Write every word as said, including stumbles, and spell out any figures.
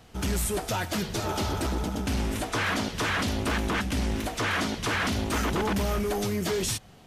Isso tá que tá. O mano investe.